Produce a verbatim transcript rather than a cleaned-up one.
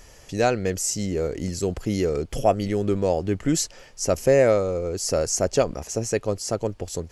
Final, même si euh, ils ont pris euh, trois millions de morts de plus, ça fait, euh, ça, ça tient, bah, ça fait cinquante pour cent de